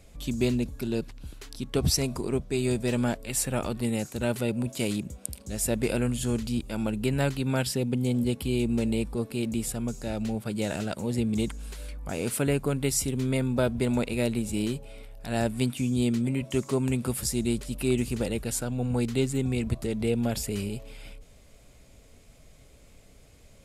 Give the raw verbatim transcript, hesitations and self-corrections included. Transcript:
ci benn club ci top cinq européen yooyu vraiment extraordinaire travail mucc ayib la Xabi Alonso di amal ginnaaw gi Marseille ba ñu njëkkee mëne kooke di Samaka moo fa jaar à la onzième minute waaye il fallait compter sur Memba Ben mooy égaliser à la vingt-et-unième minute comme ni nga ko fasalee ci kayitu xibaar ek sax moom mooy deuxième meilleur buteur des Marseillais